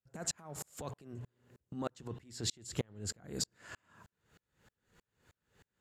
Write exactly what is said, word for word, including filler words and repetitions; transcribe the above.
That's how fucking much of a piece of shit scammer this guy is.